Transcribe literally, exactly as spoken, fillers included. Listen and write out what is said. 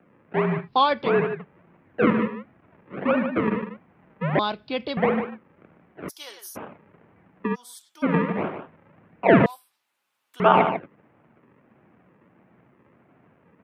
art, marketable skills, student of class.